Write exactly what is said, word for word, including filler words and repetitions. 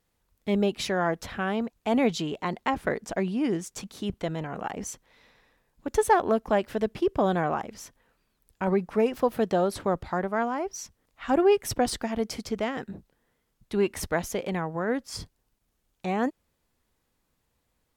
and make sure our time, energy, and efforts are used to keep them in our lives. What does that look like for the people in our lives? Are we grateful for those who are part of our lives? How do we express gratitude to them? Do we express it in our words? And